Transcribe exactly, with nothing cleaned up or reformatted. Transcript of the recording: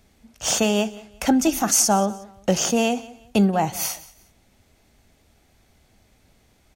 Lle cymdeithasol, y lle unwaith.